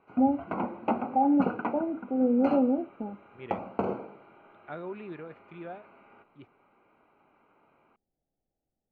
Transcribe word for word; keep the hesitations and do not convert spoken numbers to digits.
¿Cómo gastamos tanto dinero en eso? Miren, haga un libro, escriba y